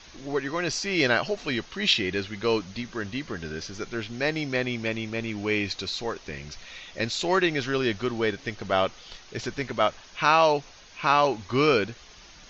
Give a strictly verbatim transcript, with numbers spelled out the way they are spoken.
what you're going to see, and I hopefully appreciate as we go deeper and deeper into this, is that there's many, many, many, many ways to sort things. And sorting is really a good way to think about, is to think about how, how good